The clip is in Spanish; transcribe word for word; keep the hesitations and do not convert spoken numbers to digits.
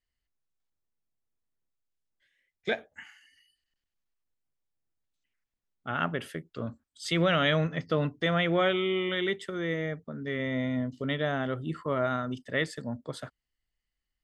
Cla- Ah, perfecto. Sí, bueno, es un, esto es un tema igual el hecho de, de poner a los hijos a distraerse con cosas